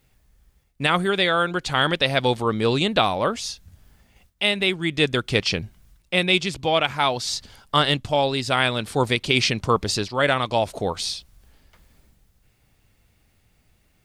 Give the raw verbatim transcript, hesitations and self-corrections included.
Now here they are in retirement. They have over a million dollars, and they redid their kitchen. And they just bought a house uh, in Pawleys Island for vacation purposes, right on a golf course.